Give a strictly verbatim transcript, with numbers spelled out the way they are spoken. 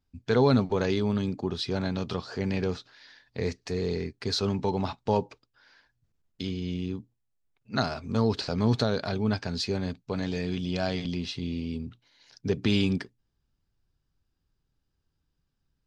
Pero bueno, por ahí uno incursiona en otros géneros, este, que son un poco más pop y nada, me gusta, me gustan algunas canciones, ponele de Billie Eilish y de Pink.